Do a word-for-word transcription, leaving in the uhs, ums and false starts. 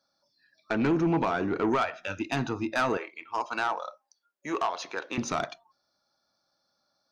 A new automobile will arrive at the end of the alley in half an hour. You ought to get inside.